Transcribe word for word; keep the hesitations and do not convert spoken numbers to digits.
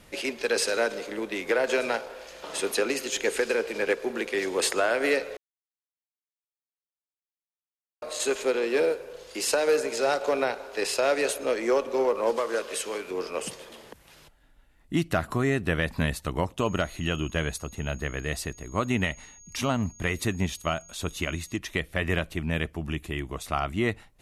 interesa radnih ljudi i građana Socijalističke Federativne Republike Jugoslavije, S F R J i saveznih zakona, te savjesno i odgovorno obavljati svoju dužnost. I tako je devetnaestog oktobra hiljadu devetsto devedesete. godine član predsjedništva Socijalističke Federativne Republike Jugoslavije